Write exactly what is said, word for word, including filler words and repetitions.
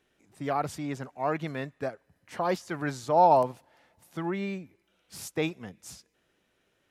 Theodicy is an argument that tries to resolve three statements